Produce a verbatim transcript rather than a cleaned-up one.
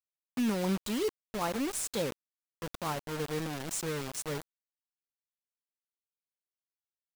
"No, indeed, quite a mistake," replied the little man seriously.